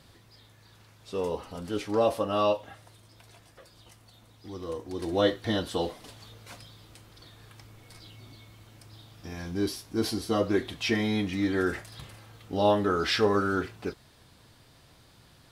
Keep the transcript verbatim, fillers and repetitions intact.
So I'm just roughing out with a with a white pencil, and this this is subject to change, either longer or shorter.